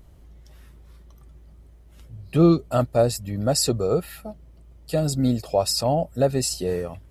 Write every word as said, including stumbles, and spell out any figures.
deux impasse du Masseboeuf, quinze mille trois cents Laveissière